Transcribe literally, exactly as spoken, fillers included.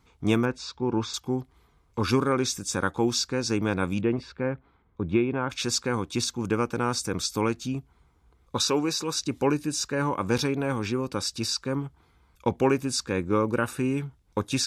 Německu, Rusku, o žurnalistice rakouské, zejména vídeňské, o dějinách českého tisku v devatenáctém století, o souvislosti politického a veřejného života s tiskem, o politické geografii, o tiskové